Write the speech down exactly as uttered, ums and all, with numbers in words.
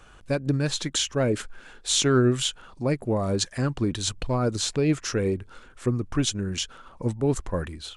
That domestic strife serves likewise amply to supply the slave trade from the prisoners of both parties.